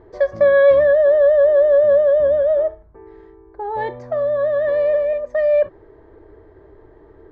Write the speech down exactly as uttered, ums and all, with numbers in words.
Just to you, good tidings we